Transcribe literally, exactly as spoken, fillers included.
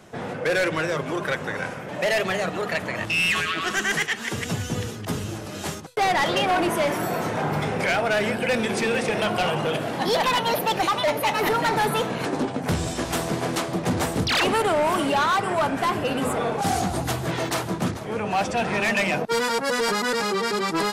ಬೇರೆಯವ್ರು ಮಾಡಿದ್ರೆ ಅವ್ರು ಮೂರ್ಖರಾಗ್ತಾರೆ ಬೇರೆಯವ್ರು ಮಾಡಿದ್ರೆ ಅವ್ರು ಮೂರ್ಖರಾಗ್ತಾರೆ ಸರ್ ಅಲ್ಲಿ ನೋಡಿ ಸರ್ ಕ್ಯಾಮೆರಾ ಈ ಕಡೆ ನಿಲ್ಸಿದ್ರೆ ಚೆನ್ನಾಗಿ ಕಾಣುತ್ತೆ ಈ ಕಡೆ ನಿಲ್ಸಬೇಕು ಬನ್ನಿ ಒಂದ್ಸಲ ಜೂಮ್ ಮಾಡಿ ತೋರಿಸಿ ಇವರು ಯಾರು ಅಂತ ಹೇಳಿ ಸರ್ ಇವರು ಮಾಸ್ಟರ್ ಹಿರಣ್ಣಯ್ಯ